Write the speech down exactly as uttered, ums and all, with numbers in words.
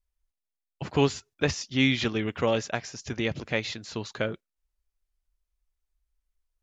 Of course, this usually requires access to the application source code.